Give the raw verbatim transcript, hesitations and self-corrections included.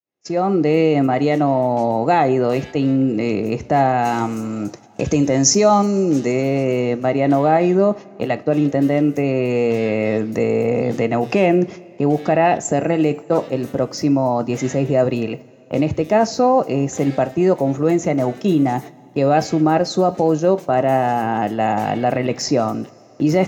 de Mariano Gaido, este, eh, esta, esta intención de Mariano Gaido, el actual intendente de, de Neuquén, que buscará ser reelecto el próximo dieciséis de abril. En este caso es el partido Confluencia Neuquina, que va a sumar su apoyo para la, la reelección. Y ya